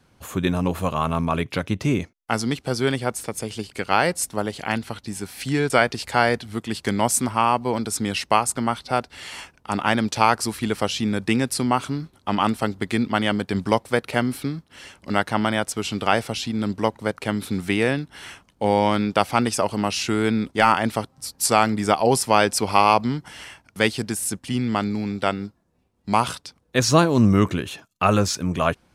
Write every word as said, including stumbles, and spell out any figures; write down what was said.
Für den Hannoveraner Malik Diakité. Also mich persönlich hat es tatsächlich gereizt, weil ich einfach diese Vielseitigkeit wirklich genossen habe und es mir Spaß gemacht hat, an einem Tag so viele verschiedene Dinge zu machen. Am Anfang beginnt man ja mit den Blockwettkämpfen und da kann man ja zwischen drei verschiedenen Blockwettkämpfen wählen. Und da fand ich es auch immer schön, ja, einfach sozusagen diese Auswahl zu haben, welche Disziplinen man nun dann macht. Es sei unmöglich, alles im gleichen